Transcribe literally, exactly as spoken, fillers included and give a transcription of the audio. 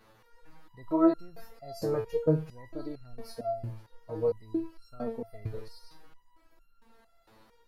Decorative asymmetrical drapery hangs down over the sarcophagus.